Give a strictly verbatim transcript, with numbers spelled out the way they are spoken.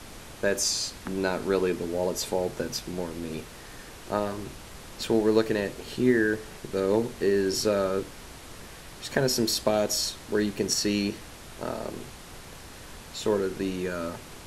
that's not really the wallet's fault, that's more me. Um, so what we're looking at here, though, is uh, just kind of some spots where you can see um, sort of the uh,